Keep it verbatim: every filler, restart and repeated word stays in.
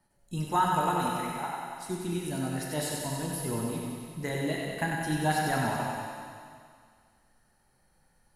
In quanto alla metrica, si utilizzano le stesse convenzioni delle cantigas de amor.